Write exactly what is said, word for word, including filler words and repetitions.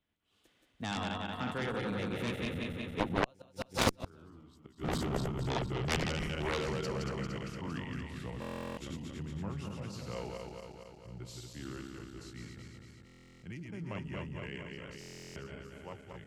Now, contrary to what you may think, it was to immerse myself in the spirit of the season. And even in my young days, reflecting